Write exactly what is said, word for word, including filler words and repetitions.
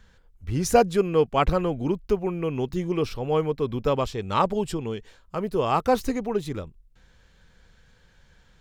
ভিসার জন্য পাঠানো গুরুত্বপূর্ণ নথিগুলো সময়মতো দূতাবাসে না পৌঁছনোয় আমি তো আকাশ থেকে পড়েছিলাম!